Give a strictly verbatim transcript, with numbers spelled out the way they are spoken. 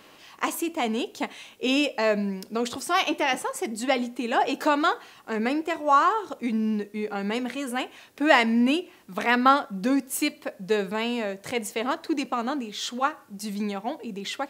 assez tannique. Et euh, donc, je trouve ça intéressant, cette dualité-là, et comment un même terroir, une, un même raisin peut amener vraiment deux types de vins euh, très différents, tout dépendant des choix du vigneron et des choix